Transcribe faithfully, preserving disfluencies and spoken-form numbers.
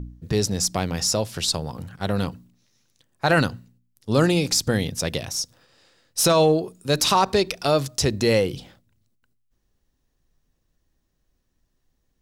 business by myself for so long. I don't know. I don't know. Learning experience, I guess. So the topic of today,